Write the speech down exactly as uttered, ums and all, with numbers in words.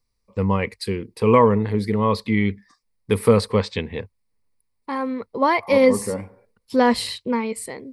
the mic to to Lauren, who's going to ask you the first question here. Um, what is oh, okay. flush niacin?